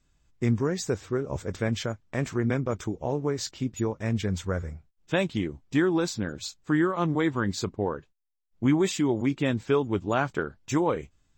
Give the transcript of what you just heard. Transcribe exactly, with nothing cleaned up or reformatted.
Embrace the thrill of adventure, and remember to always keep your engines revving. Thank you, dear listeners, for your unwavering support. We wish you a weekend filled with laughter, joy,